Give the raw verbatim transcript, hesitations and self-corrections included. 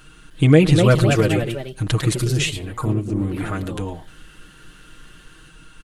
He made his weapons ready and took his position in a corner of the room behind the door.